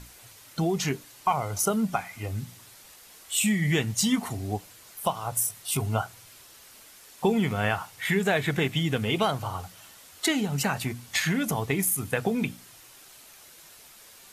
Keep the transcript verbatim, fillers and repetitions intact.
多至二三百人，蓄怨积苦，发此凶案。宫女们呀，实在是被逼得没办法了，这样下去迟早得死在宫里。